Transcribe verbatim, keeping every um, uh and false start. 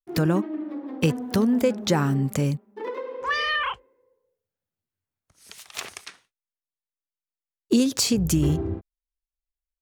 e tondeggiante. Il C D